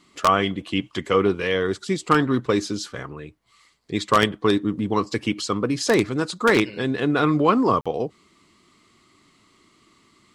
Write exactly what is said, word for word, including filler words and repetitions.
trying to keep Dakota there because he's trying to replace his family. He's trying to play, he wants to keep somebody safe, and that's great. And and on one level,